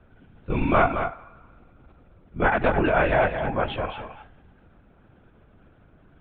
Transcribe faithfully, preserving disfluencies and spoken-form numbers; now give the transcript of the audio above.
ثم بعده الآيات مباشرة.